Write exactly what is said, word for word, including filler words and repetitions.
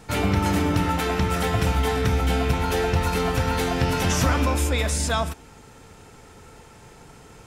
Tremble for yourself.